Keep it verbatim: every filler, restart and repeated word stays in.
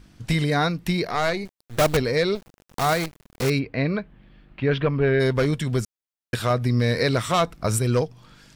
טיליאן, T I L L I A N, כי יש גם ביוטיוב אחד עם L אחת, אז זה לא.